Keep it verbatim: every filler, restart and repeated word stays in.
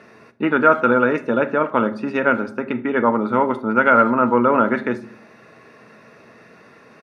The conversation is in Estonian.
Liidu teatel ei ole Eesti ja Läti alkoholiaktsiisi eraldades tekkinud piirikaubanduse hoogustumise tagajärjel mõnel pool Lõuna- ja Kesk-Eestis.